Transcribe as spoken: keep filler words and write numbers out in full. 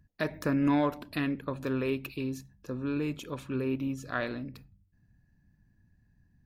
At the north end of the lake is the village of Ladies Island.